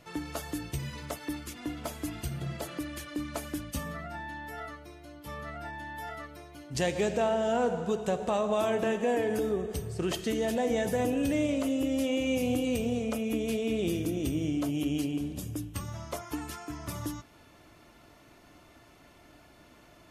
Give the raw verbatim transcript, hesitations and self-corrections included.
ಜಗದಾದ್ಭುತ ಪವಾಡಗಳು ಸೃಷ್ಟಿಯ ಲಯದಲ್ಲಿ,